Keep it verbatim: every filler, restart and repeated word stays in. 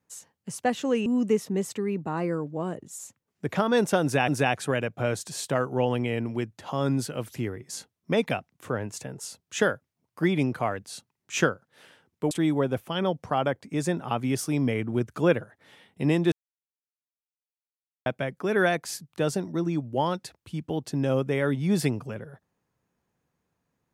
especially who this mystery buyer was. The comments on Zach, Zach's Reddit post start rolling in with tons of theories. Makeup, for instance. Sure. Greeting cards. Sure. But industry where the final product isn't obviously made with glitter. An industry at GlitterX doesn't really want people to know they are using glitter.